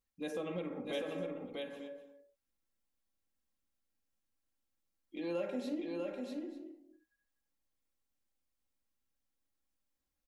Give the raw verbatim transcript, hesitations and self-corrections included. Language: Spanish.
De esto no me recupero, de esto no me recupero. ¿Y de verdad que sí? ¿Y de verdad que sí?